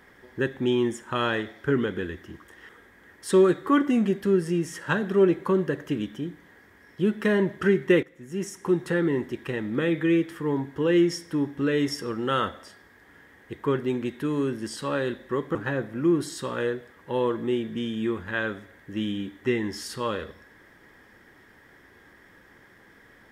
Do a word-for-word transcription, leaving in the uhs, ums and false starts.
That means high permeability. So according to this hydraulic conductivity, you can predict this contaminant can migrate from place to place or not. According to the soil proper, you have loose soil or maybe you have the dense soil.